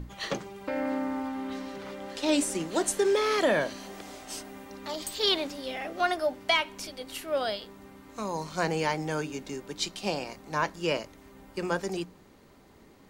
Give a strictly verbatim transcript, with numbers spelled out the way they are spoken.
Casey, what's the matter? I hate it here. I want to go back to Detroit. Oh, honey, I know you do, but you can't. Not yet. Your mother needs...